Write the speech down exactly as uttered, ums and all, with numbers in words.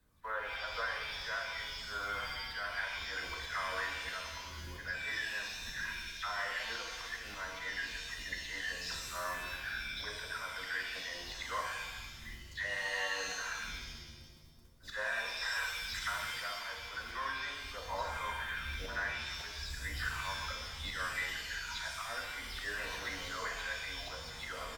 But I'm glad he got into John Hopkins with college, you know, organization. I ended up pushing my major to communications um, with a concentration in New York. And that kind of got my foot in the door, but also when I switched to become a P R major, I honestly didn't really know exactly what P R